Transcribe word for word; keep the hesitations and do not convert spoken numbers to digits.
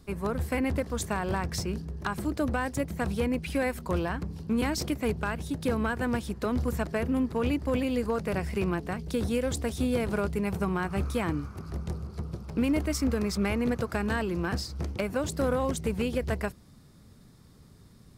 Survivor φαίνεται πως θα αλλάξει, αφού το budget θα βγαίνει πιο εύκολα, μιας και θα υπάρχει και ομάδα μαχητών που θα παίρνουν πολύ πολύ λιγότερα χρήματα και γύρω στα χίλια ευρώ την εβδομάδα κι αν. Μείνετε συντονισμένοι με το κανάλι μας, εδώ στο Rose τι βι για τα καφέ.